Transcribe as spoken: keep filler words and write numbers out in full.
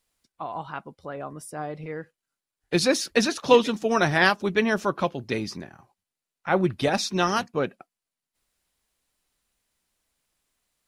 I'll have a play on the side here. Is this is this closing four and a half? We've been here for a couple days now. I would guess not, but